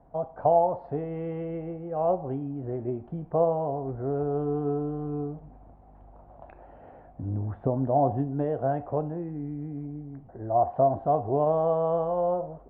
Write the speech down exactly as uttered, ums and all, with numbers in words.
a cassé, a brisé l'équipage. Nous sommes dans une mer inconnue, là sans savoir